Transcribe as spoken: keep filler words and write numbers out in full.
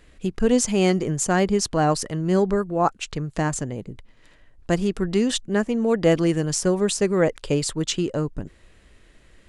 He put his hand inside his blouse, and Milburgh watched him fascinated. But he produced nothing more deadly than a silver cigarette case, which he opened.